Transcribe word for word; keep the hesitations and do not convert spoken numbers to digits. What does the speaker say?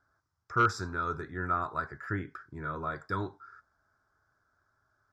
person know that you're not like a creep, you know, like don't